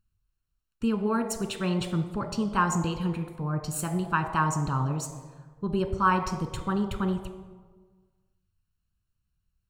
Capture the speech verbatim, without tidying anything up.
The awards, which range from fourteen thousand eight hundred four dollars to seventy-five thousand dollars, will be applied to the twenty twenty-three